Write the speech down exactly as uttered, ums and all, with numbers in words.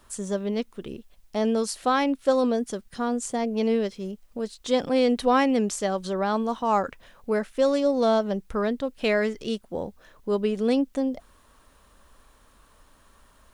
of iniquity, and those fine filaments of consanguinity which gently entwine themselves around the heart, where filial love and parental care is equal, will be lengthened